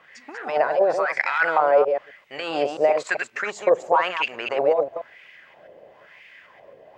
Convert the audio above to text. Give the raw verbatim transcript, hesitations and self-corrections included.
I mean, I was like on my knees next to the priests who were flanking me. They walked